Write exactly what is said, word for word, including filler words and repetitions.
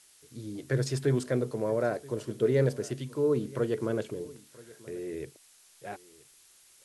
Y, pero sí estoy buscando como ahora consultoría en específico y project management. Eh,